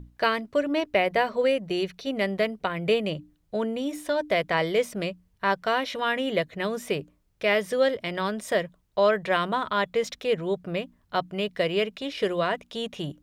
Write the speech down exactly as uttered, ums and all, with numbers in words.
कानपुर में पैदा हुए देवकीनंदन पांडे ने, उन्नीस सौ तैताल्लिस में, आकाशवाणी लखनऊ से, कैज़ुअल एनॉन्सर और ड्रामा आर्टिस्ट के रूप में, अपने करियर की शुरुआत की थी.